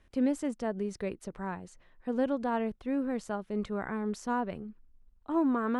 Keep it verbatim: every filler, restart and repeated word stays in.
To Missus Dudley's great surprise, her little daughter threw herself into her arms, sobbing, "Oh, Mama,